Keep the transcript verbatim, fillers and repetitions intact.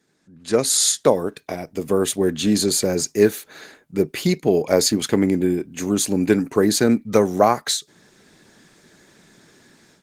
Just start at the verse where Jesus says, if the people as he was coming into Jerusalem didn't praise him, the rocks